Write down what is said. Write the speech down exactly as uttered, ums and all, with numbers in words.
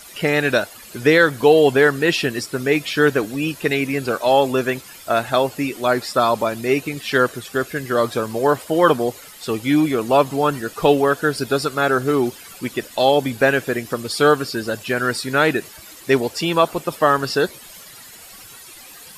Canada. Their goal, their mission is to make sure that we Canadians are all living a healthy lifestyle by making sure prescription drugs are more affordable so you, your loved one, your co-workers, it doesn't matter who, we can all be benefiting from the services at Generous United. They will team up with the pharmacist